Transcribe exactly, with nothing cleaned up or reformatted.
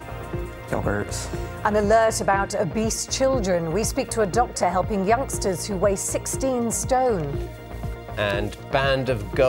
Yogurts. An alert about obese children. We speak to a doctor helping youngsters who weigh sixteen stone. And Band of Gold.